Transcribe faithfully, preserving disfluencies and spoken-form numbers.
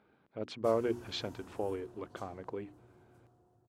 That's about it, assented Folliot laconically.